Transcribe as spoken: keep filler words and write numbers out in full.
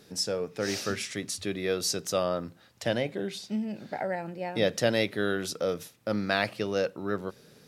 And so thirty-first Street Studios sits on ten acres? Mm-hmm, around, yeah. Yeah, ten acres of immaculate river